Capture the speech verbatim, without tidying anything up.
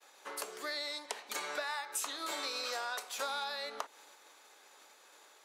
to bring you back to me. I've tried.